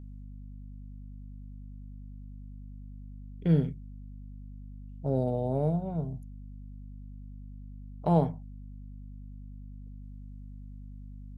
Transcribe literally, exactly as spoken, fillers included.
응. 어, 어.